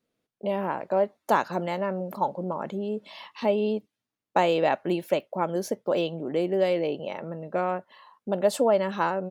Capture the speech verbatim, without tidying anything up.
เนี่ยค่ะ ก็จากคำแนะนำของคุณหมอที่ให้ไปแบบ reflect ความรู้สึกตัวเองอยู่เรื่อย ๆ อะไรอย่างเงี้ย มันก็ มันก็ช่วยนะคะ